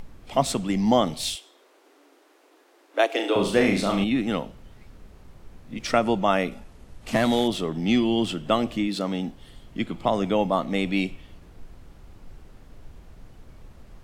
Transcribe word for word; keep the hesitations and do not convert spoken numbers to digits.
possibly months. Back in those days, I mean, you you know, you travel by camels or mules or donkeys. I mean, you could probably go about maybe